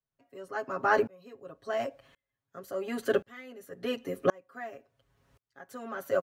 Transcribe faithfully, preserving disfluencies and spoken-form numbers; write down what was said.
It feels like my body been hit with a plaque. I'm so used to the pain, it's addictive like crack. I tune myself